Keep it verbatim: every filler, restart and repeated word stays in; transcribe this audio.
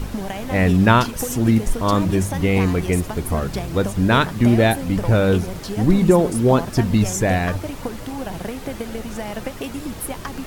and not sleep on this game against the Cardinals. Let's not do that because we don't want to be sad.